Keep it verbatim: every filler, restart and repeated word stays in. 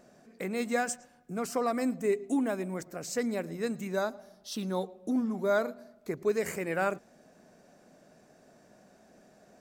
En ellas, no solamente una de nuestras señas de identidad, sino un lugar que puede generar